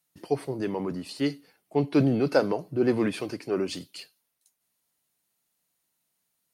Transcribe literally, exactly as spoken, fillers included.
profondément modifié compte tenu notamment de l'évolution technologique.